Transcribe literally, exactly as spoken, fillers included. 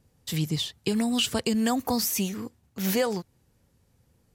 vídeos. Eu não, os, eu não consigo vê-lo.